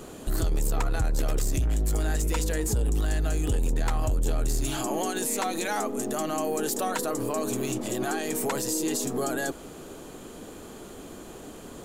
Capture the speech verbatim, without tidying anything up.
Come and talk now, Jodeci. When I stick straight to the plan, know you looking down, hold Jodeci. I wanna talk it out, but don't know where to start, start provoking me. And I ain't forcing shit, you brought that